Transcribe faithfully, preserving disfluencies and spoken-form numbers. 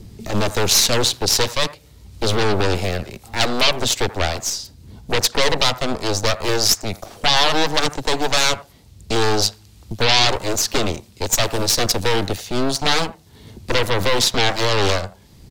and that they're so specific is really, really handy. I love the strip lights. What's great about them is that is the quality of light that they give out is broad and skinny. It's like, in a sense, a very diffused light, but over a very small area,